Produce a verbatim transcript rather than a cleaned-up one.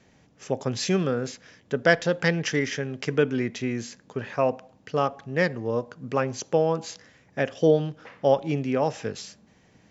For consumers, the better penetration capabilities could help plug network blind spots at home or in the office.